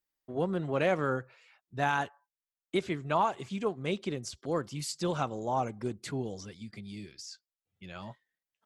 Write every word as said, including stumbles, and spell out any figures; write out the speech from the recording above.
woman, whatever, that if you're not, if you don't make it in sports, you still have a lot of good tools that you can use, you know?